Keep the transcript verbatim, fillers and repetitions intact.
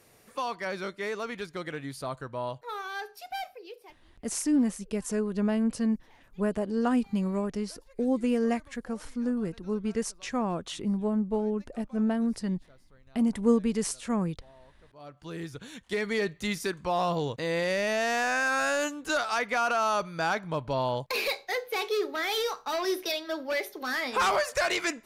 fault, guys, okay? Let me just go get a new soccer ball. Aw, too bad for you, Tucky. As soon as he gets over the mountain, where that lightning rod is, all the electrical fluid will be discharged in one bolt at the mountain, and it will be destroyed. Come on, please, give me a decent ball. And I got a magma ball. Tucky, why are you always getting the worst one? How is that even